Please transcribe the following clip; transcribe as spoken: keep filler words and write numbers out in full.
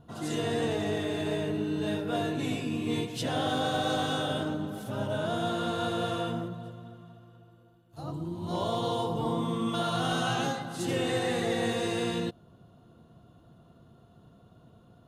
جل ولی کم فرم اللهم عجل